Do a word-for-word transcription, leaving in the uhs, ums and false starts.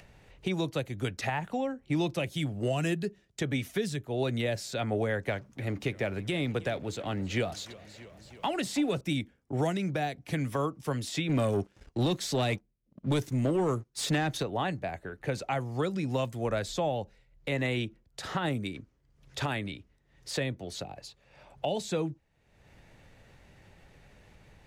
He looked like a good tackler. He looked like he wanted to be physical. And yes, I'm aware it got him kicked out of the game, but that was unjust. I want to see what the running back convert from S E M O looks like with more snaps at linebacker, because I really loved what I saw in a tiny, tiny sample size. Also,